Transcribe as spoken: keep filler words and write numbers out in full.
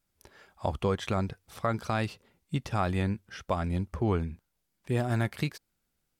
Auch Deutschland, Frankreich, Italien, Spanien, Polen. Wer einer Kriegs